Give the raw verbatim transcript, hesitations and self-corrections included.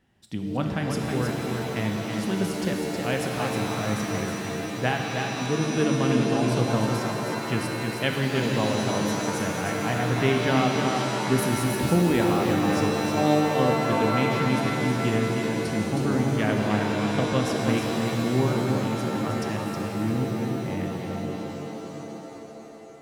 Just do one-time support and just leave us a tip. Buy us a coffee, buy us a beer. That that little bit of money also helps. Just, just every little dollar helps. Like I said, I, I have a day job. This is totally a hobby. So all of the donations that you give to Homebrewing D I Y help us make more amazing content to you